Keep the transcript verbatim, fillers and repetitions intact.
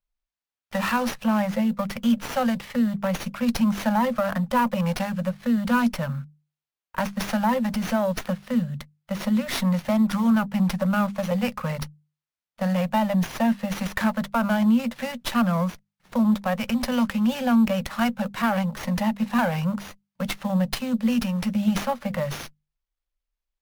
The housefly is able to eat solid food by secreting saliva and dabbing it over the food item. As the saliva dissolves the food, the solution is then drawn up into the mouth as a liquid. The labellum's surface is covered by minute food channels, formed by the interlocking elongate hypopharynx and epipharynx, which form a tube leading to the esophagus.